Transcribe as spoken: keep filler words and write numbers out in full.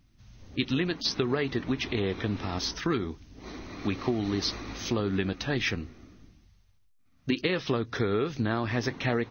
It limits the rate at which air can pass through. We call this flow limitation. The airflow curve now has a characteristic